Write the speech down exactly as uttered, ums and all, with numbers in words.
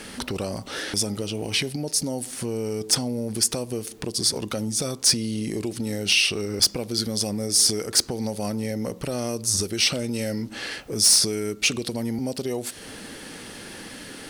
która zaangażowała się mocno w całą wystawę, w proces organizacji, również sprawy związane z eksponowaniem prac, z zawieszeniem, z przygotowaniem materiałów.